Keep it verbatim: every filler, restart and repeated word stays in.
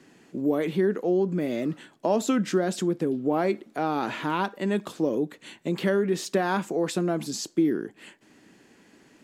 white-haired old man, also dressed with a white uh, hat and a cloak, and carried a staff or sometimes a spear.